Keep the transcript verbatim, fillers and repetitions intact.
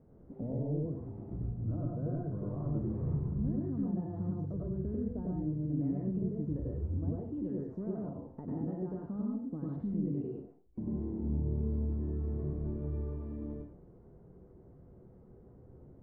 Oh, not bad for a hobby. Learn how Meta helps over thirty-five million American businesses like Peter's grow at meta.com slash community.